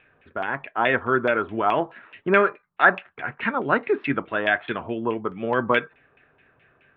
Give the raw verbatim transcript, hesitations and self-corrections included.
back. I have heard that as well. You know, I'd, I kind of like to see the play action a whole little bit more, but